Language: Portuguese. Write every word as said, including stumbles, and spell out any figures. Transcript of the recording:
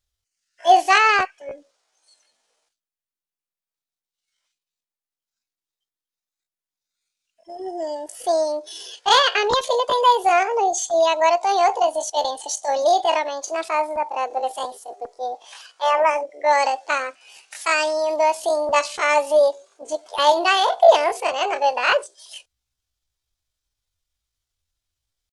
Exato. Uhum, sim. É, a minha filha tem dez anos e agora estou em outras experiências. Estou literalmente na fase da pré-adolescência, porque ela agora está saindo assim da fase de. Ainda é criança, né? Na verdade.